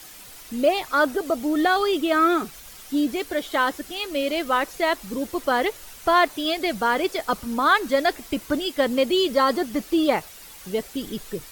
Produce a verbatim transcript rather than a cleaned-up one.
में अग्ग बबूला होई गेआ आं की जे प्रशासकें मेरे व्हाट्सऐप ग्रुप पर भारतियें दे बारे च अपमानजनक टिप्पनी करने दी इजाजत दित्ती ऐ। व्यक्ति इक